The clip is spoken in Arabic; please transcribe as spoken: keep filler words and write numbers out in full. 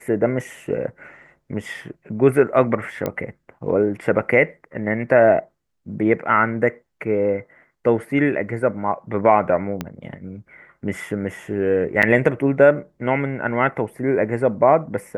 بس ده مش مش الجزء الأكبر في الشبكات. هو الشبكات إن أنت بيبقى عندك آه، توصيل الأجهزة بمع- ببعض عموما يعني. مش مش يعني اللي أنت بتقول ده نوع من أنواع توصيل الأجهزة ببعض، بس